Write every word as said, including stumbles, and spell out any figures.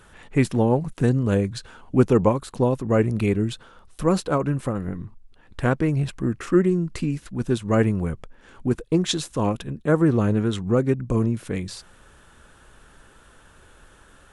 His long, thin legs, with their boxcloth riding gaiters, thrust out in front of him, tapping his protruding teeth with his riding whip, with anxious thought in every line of his rugged, bony face.